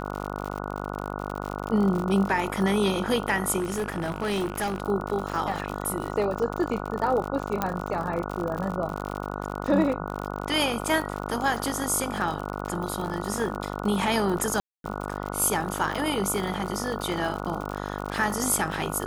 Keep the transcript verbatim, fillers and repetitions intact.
嗯，明白，可能也会担心，就是可能会照顾不好孩子。所以我就自己知道我不喜欢小孩子的那种。对，对，这样的话就是幸好怎么说呢？就是你还有这种想法，因为有些人他就是觉得哦，他就是小孩子，